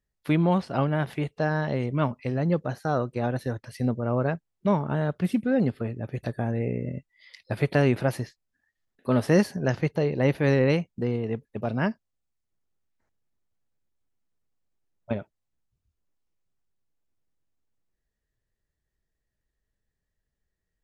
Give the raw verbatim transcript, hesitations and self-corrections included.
Fuimos a una fiesta, eh, no, el año pasado, que ahora se lo está haciendo por ahora. No, a principio de año fue la fiesta acá de la fiesta de disfraces. ¿Conoces la fiesta, de- la F D D de, de, de Paraná? Bueno,